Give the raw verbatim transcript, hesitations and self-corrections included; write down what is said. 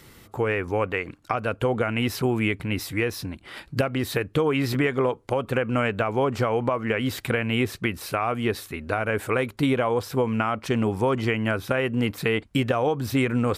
koje vode, a da toga nisu uvijek ni svjesni. Da bi se to izbjeglo, potrebno je da vođa obavlja iskreni ispit savjesti, da reflektira o svom načinu vođenja zajednice i da obzirno